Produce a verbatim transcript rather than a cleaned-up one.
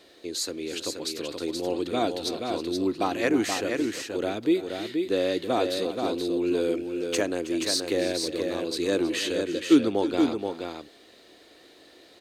én személyes tapasztalataimmal, hogy változatlanul, bár erősebb, erősebb a korábbi, de egy változatlanul Cseneviszke, vagy annál azért erősebb, de önmagában